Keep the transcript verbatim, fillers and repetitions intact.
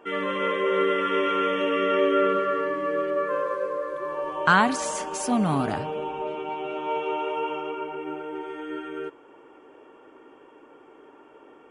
Ars sonora.